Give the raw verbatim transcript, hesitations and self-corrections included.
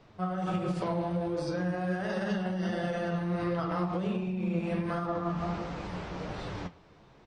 فوزا عظيما.